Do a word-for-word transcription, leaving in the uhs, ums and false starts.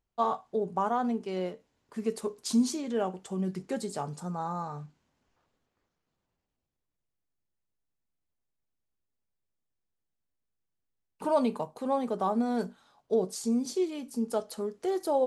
어, 말하는 게 그게 저, 진실이라고 전혀 느껴지지 않잖아. 그러니까, 그러니까 나는, 어, 진실이 진짜